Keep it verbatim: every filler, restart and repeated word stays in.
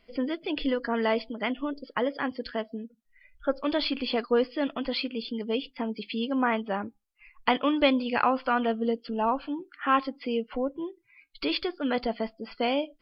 zum siebzehn Kilogramm leichten Rennhund ist alles anzutreffen. Trotz unterschiedlicher Größe und unterschiedlichen Gewichts haben sie viel gemeinsam. Ein unbändiger, ausdauernder Wille zum Laufen, harte, zähe Pfoten, dichtes und wetterfestes Fell,